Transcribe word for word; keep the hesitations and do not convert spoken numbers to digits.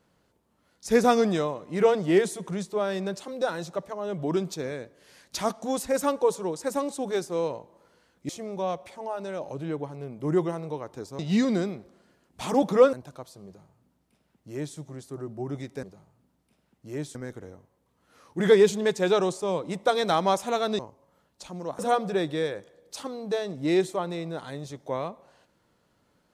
세상은요, 이런 예수 그리스도 안에 있는 참된 안식과 평안을 모른 채 자꾸 세상 것으로, 세상 속에서 쉼과 평안을 얻으려고 하는 노력을 하는 것 같아서, 이유는 바로 그런 안타깝습니다. 예수 그리스도를 모르기 때문입니다. 예수 때문에 그래요. 우리가 예수님의 제자로서 이 땅에 남아 살아가는 참으로 사람들에게 참된 예수 안에 있는 안식과